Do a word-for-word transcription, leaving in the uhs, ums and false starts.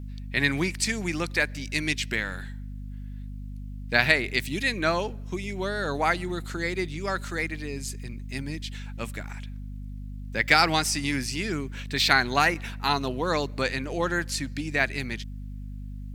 And in week two, we looked at the image bearer. That, hey, if you didn't know who you were or why you were created, you are created as an image of God. That God wants to use you to shine light on the world, but in order to be that image,